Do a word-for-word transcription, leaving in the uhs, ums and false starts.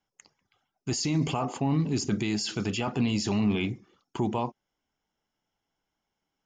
The same platform is the base for the Japanese-only Pro Box.